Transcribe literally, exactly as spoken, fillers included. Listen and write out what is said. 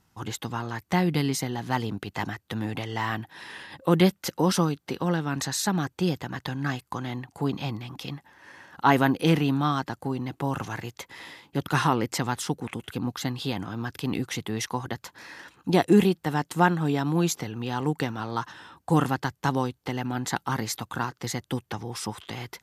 kohdistuvalla täydellisellä välinpitämättömyydellään Odette osoitti olevansa sama tietämätön naikkonen kuin ennenkin, aivan eri maata kuin ne porvarit, jotka hallitsevat sukututkimuksen hienoimmatkin yksityiskohdat ja yrittävät vanhoja muistelmia lukemalla korvata tavoittelemansa aristokraattiset tuttavuussuhteet,